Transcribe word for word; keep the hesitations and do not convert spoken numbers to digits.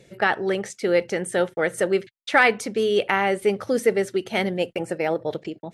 We've got links to it and so forth. So we've tried to be as inclusive as we can and make things available to people.